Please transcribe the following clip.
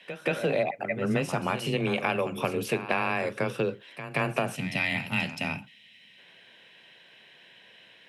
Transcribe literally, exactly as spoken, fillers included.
ก็คือเอไอมันไม่สามารถที่จะมีอารมณ์ความรู้สึกได้ก็คือการตัดสินใจอะอาจจะ